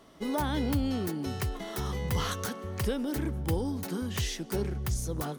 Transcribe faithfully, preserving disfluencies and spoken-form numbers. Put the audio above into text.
Lan baqıt ömür bo'ldi shukr sibaq